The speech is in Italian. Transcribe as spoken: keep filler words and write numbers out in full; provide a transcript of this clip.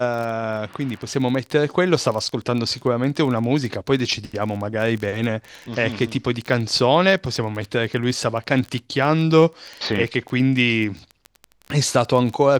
Uh, quindi possiamo mettere quello. Stavo ascoltando sicuramente una musica, poi decidiamo magari bene mm-hmm. eh, che tipo di canzone. Possiamo mettere che lui stava canticchiando sì. e che quindi è stato ancora